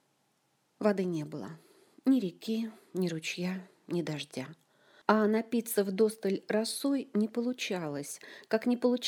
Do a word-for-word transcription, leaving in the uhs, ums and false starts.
Воды не было. Ни реки, ни ручья, ни дождя. А напиться вдосталь росой не получалось, как не получалось